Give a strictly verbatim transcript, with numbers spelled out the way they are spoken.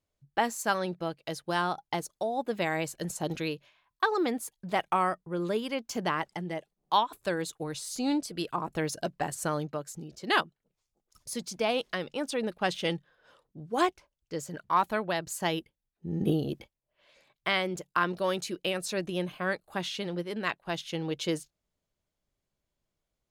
best-selling book, as well as all the various and sundry elements that are related to that and that authors or soon-to-be authors of best-selling books need to know. So today I'm answering the question, what does an author website need? And I'm going to answer the inherent question within that question, which is,